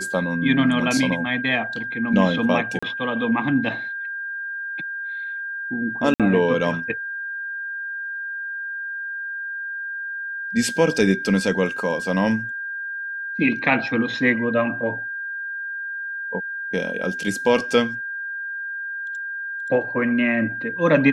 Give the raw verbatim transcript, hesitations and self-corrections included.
questa non, Io non ho non la sono... minima idea perché non mi No, sono mai infatti. posto la domanda. Comunque, vai, tocca a Allora, te. di sport hai detto ne sai qualcosa, no? Sì, il calcio lo seguo da un po', Ok, altri sport? poco e niente. Ora